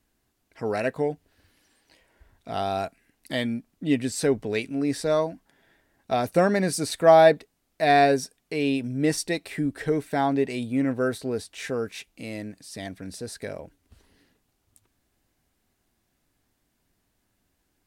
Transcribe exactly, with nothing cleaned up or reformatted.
heretical. Uh, and you know, just so blatantly so. Uh, Thurman is described as a mystic who co-founded a Universalist church in San Francisco.